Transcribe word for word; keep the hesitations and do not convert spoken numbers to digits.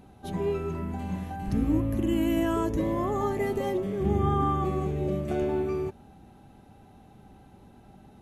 Tu creatore del